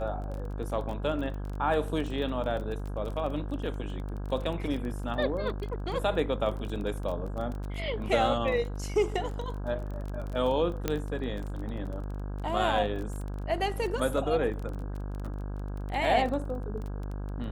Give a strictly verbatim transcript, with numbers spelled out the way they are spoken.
o pessoal contando, né? Ah, eu fugia no horário da escola. Eu falava, eu não podia fugir. Qualquer um que me visse na rua, não sabia que eu tava fugindo da escola, sabe? Então, realmente. É, é outra experiência, menina. É, mas... É, deve ser gostoso. Mas adorei também. É, é gostoso.